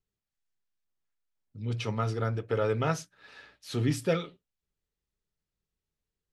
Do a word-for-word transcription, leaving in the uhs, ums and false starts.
mucho más grande, pero además, subiste al...